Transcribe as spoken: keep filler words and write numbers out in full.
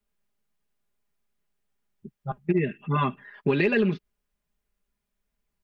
صحيح اه. والليله اللي